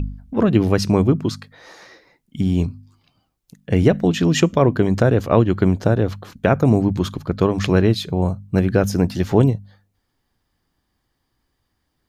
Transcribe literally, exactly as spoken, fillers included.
Вроде бы восьмой выпуск. И я получил еще пару комментариев, аудиокомментариев к пятому выпуску, в котором шла речь о навигации на телефоне.